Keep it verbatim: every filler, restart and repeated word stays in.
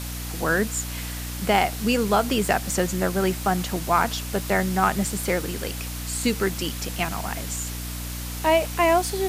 words, that we love these episodes and they're really fun to watch, but they're not necessarily like super deep to analyze. I, I also